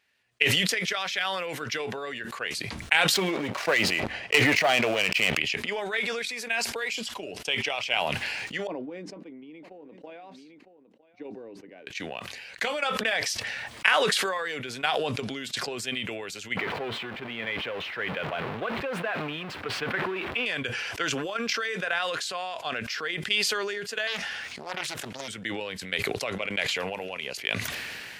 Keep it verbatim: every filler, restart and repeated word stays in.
If you take Josh Allen over Joe Burrow, you're crazy. Absolutely crazy if you're trying to win a championship. You want regular season aspirations? Cool. Take Josh Allen. You want to win something meaningful in the playoffs? Joe Burrow's the guy that you want. Coming up next, Alex Ferrario does not want the Blues to close any doors as we get closer to the N H L's trade deadline. What does that mean specifically? And there's one trade that Alex saw on a trade piece earlier today. He wonders if the Blues would be willing to make it. We'll talk about it next year on one oh one E S P N.